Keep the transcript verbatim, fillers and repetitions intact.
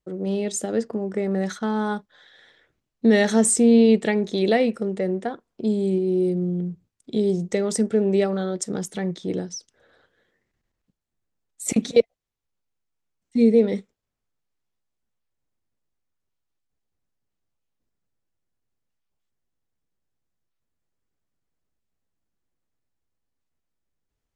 dormir, ¿sabes? Como que me deja, me deja así tranquila y contenta y, y tengo siempre un día, una noche más tranquilas. Si quieres, sí, dime.